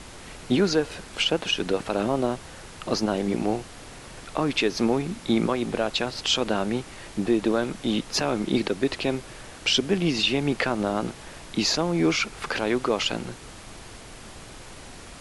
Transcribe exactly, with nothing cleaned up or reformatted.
Józef, wszedłszy do Faraona, oznajmił mu: ojciec mój i moi bracia z trzodami, bydłem i całym ich dobytkiem przybyli z ziemi Kanaan i są już w kraju Goszen.